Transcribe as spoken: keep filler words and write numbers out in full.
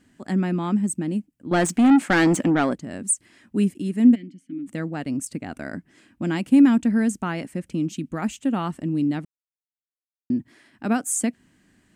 and my mom has many lesbian friends and relatives. We've even been to some of their weddings together. When I came out to her as bi at fifteen, she brushed it off and we never... About six...